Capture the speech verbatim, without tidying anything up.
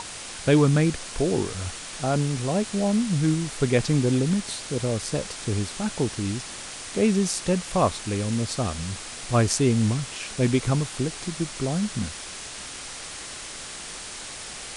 They were made poorer, and like one who, forgetting the limits that are set to his faculties, gazes steadfastly on the sun, by seeing much they become afflicted with blindness.